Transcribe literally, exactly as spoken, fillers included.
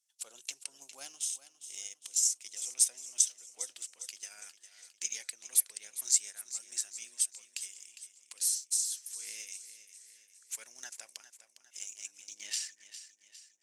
Fueron tiempos muy buenos, eh, pues que ya solo están en nuestros recuerdos, porque ya diría que no los podría considerar más mis amigos, porque pues fue, fueron una etapa en, en mi niñez.